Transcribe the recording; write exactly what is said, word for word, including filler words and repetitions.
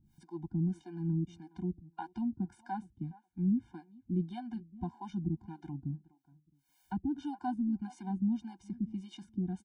в глубокомысленный научный труд о том, как сказки, мифы, легенды похожи друг на друга, а также указывают на всевозможные психофизические расстройства,